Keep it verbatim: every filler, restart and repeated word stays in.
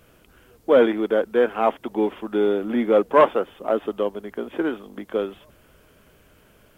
Well, he would then have to go through the legal process as a Dominican citizen, because